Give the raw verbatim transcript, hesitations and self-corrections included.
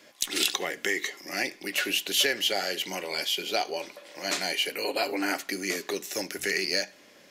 It was quite big, right? Which was the same size, more or less, as that one. Right, and I said, oh, that one half give you a good thump if it hit you.